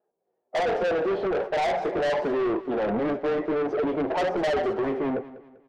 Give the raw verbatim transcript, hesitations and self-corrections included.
All right, so in addition to facts, it can also do, you know, news briefings, and you can customize the briefing